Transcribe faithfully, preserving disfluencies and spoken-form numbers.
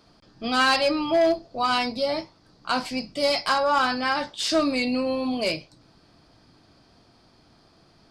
mwarimu wanjye afite abana cumi n'umwe.